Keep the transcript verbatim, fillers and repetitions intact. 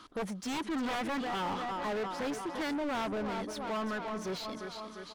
With deep and reverent awe, I replaced the candelabra in its former position.